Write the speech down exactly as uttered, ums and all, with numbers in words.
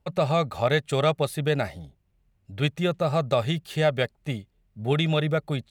ତଃ ଘରେ ଚୋର ପଶିବେ ନାହିଁ, ଦ୍ୱିତୀୟତଃ ଦହିଖିଆ ବ୍ୟକ୍ତି ବୁଡ଼ି ମରିବାକୁ